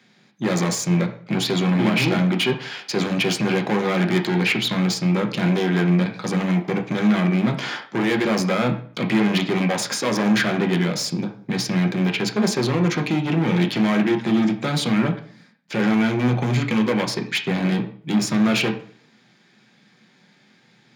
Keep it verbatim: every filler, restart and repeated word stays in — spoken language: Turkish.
yaz aslında. Bu sezonun Hı-hı. başlangıcı. Sezon içerisinde rekor galibiyete ulaşıp sonrasında kendi evlerinde kazanamadıkları finalin ardından buraya biraz daha bir önceki yılın baskısı azalmış halde geliyor aslında. Messi'nin yönetiminde C S K A ve sezona da çok iyi girmiyorlar. İki mağlubiyetle girdikten sonra Ferhan Ergün'le konuşurken o da bahsetmişti. Yani insanlar şey